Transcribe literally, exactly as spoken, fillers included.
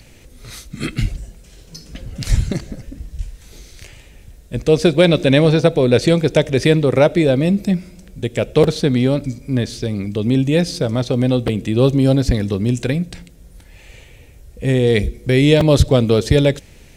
Entonces, bueno, tenemos esa población que está creciendo rápidamente, de catorce millones en dos mil diez a más o menos veintidós millones en el dos mil treinta. Eh, veíamos cuando hacía la